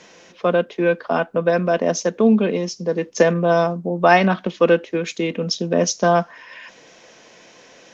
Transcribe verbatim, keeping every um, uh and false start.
vor der Tür, gerade November, der sehr dunkel ist, und der Dezember, wo Weihnachten vor der Tür steht und Silvester.